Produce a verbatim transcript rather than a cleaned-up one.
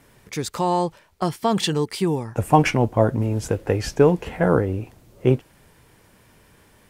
Researchers call a functional cure. The functional part means that they still carry